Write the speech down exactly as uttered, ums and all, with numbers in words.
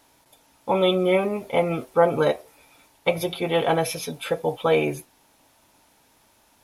Only Noone and Bruntlett executed unassisted triple plays.